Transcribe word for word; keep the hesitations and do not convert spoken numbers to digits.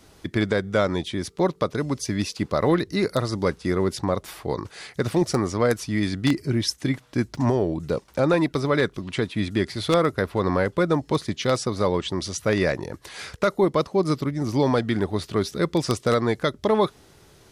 И передать данные через порт потребуется ввести пароль и разблокировать смартфон. Эта функция называется ю эс би Restricted Mode. Она не позволяет подключать ю эс би-аксессуары к айфонам и айпэдам после часа в залоченном состоянии. Такой подход затруднит взлом мобильных устройств Apple со стороны как правоохранительных,